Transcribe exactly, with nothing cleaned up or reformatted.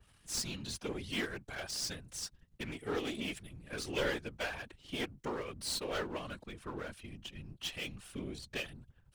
It seemed as though a year had passed since, in the early evening, as Larry the Bat, he had burrowed so ironically for refuge in Chang Fu's den,